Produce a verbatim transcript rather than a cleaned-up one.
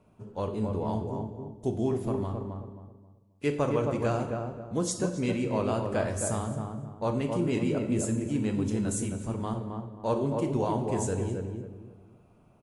और इन दुआओं को कबूल फरमा। ए परवरदिगार, मुझ तक मेरी औलाद का एहसान और नेकी मेरी अपनी जिंदगी में मुझे नसीब फरमा और उनकी दुआओं के जरिए